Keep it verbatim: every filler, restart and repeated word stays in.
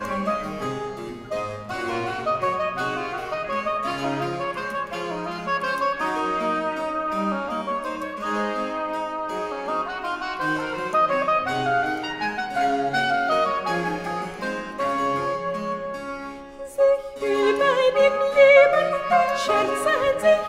Scherzen sich